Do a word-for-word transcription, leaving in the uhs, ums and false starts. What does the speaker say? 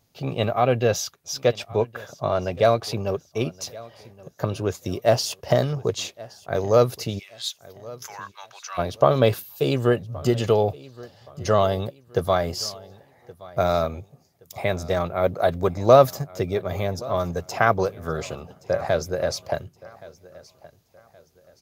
in Autodesk Sketchbook on a Galaxy Note eight. It comes with the S Pen, which I love to use for mobile drawings. Probably my favorite digital drawing device, um, hands down. I'd, I would love to, to get my hands on the tablet version that has the S Pen.